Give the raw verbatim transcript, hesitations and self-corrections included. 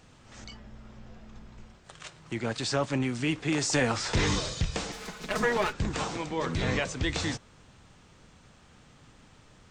You got yourself a new V P of sales. Everyone, come aboard. I got some big shoes.